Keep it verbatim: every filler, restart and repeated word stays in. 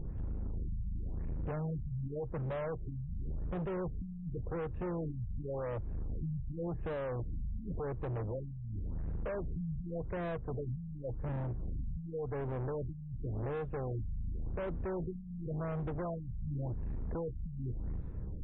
down to the open mouth, and there was the platoon for also put them away. As you look out to the time, they were living in lizards, but they didn't among the ones, you know,